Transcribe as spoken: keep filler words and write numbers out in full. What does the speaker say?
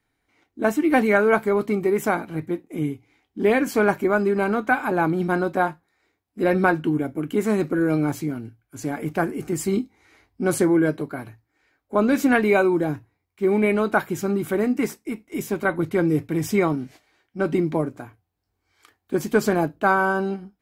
Las únicas ligaduras que a vos te interesa eh, leer son las que van de una nota a la misma nota de la misma altura, porque esa es de prolongación. O sea, esta, este sí no se vuelve a tocar. Cuando es una ligadura que une notas que son diferentes, es, es otra cuestión de expresión, no te importa. Entonces esto suena tan,